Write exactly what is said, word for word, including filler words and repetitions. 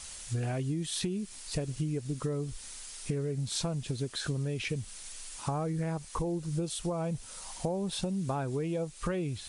"There you see," said he of the Grove, hearing Sancho's exclamation, "how you have called this wine wholesome by way of praise.